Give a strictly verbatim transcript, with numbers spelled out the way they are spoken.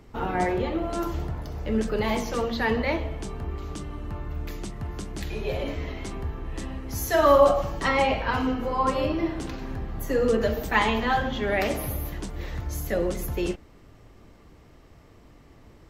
Ayan o. Emre ko na esongshande. Yes. So I am going to the final dress. So stay.